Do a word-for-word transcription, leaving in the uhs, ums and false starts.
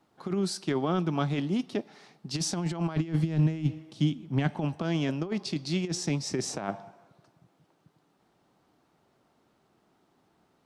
cruz que eu ando, uma relíquia de São João Maria Vianney, que me acompanha noite e dia sem cessar.